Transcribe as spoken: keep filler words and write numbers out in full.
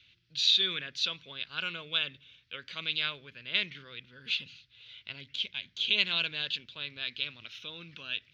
soon, at some point, I don't know when, they're coming out with an Android version. And I, can't, I cannot imagine playing that game on a phone, but